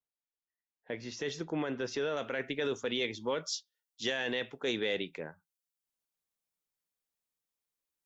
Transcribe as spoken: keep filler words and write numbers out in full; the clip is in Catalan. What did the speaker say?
Existeix documentació de la pràctica d'oferir exvots ja en època ibèrica.